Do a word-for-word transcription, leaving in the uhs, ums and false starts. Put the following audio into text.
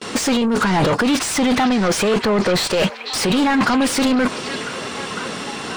ムスリムから独立するための政党として、スリランカムスリム